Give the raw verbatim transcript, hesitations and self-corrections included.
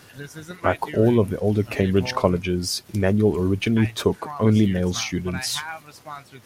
Like all of the older Cambridge colleges, Emmanuel originally took only male students.